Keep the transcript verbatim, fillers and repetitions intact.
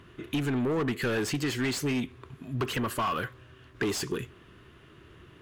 even more because he just recently became a father, basically.